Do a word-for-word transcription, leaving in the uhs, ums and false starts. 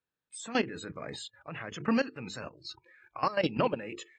cider's advice on how to promote themselves. I nominate